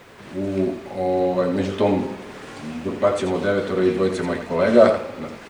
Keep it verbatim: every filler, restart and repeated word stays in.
u, ovaj, među tom grupacijom od devetoro i dvojice mojih kolega.